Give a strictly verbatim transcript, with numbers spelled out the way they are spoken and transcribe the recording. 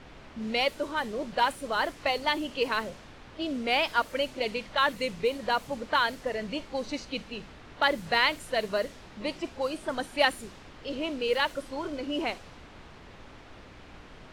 ਮੈਂ ਤੁਹਾਨੂੰ ਦਸ ਵਾਰ ਪਹਿਲਾਂ ਹੀ ਕਿਹਾ ਹੈ ਕਿ ਮੈਂ ਆਪਣੇ ਕ੍ਰੈਡਿਟ ਕਾਰਡ ਦੇ ਬਿੱਲ ਦਾ ਭੁਗਤਾਨ ਕਰਨ ਦੀ ਕੋਸ਼ਿਸ਼ ਕੀਤੀ, ਪਰ ਬੈਂਕ ਸਰਵਰ ਵਿੱਚ ਕੋਈ ਸਮੱਸਿਆ ਸੀ। ਇਹ ਮੇਰਾ ਕਸੂਰ ਨਹੀਂ ਹੈ।